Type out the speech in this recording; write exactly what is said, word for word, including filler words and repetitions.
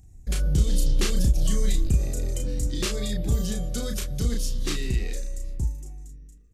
Дуть, будет Юрий, Юрий будет дуть, дуть, yeah.